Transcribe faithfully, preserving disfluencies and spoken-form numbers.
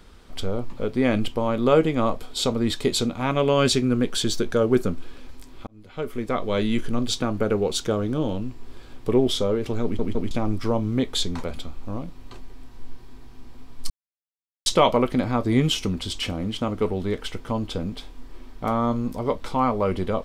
at the end by loading up some of these kits and analysing the mixes that go with them, and hopefully that way you can understand better what's going on, but also it'll help you help you understand drum mixing better. Alright, start by looking at how the instrument has changed. Now we've got all the extra content. um, I've got Kyle loaded up,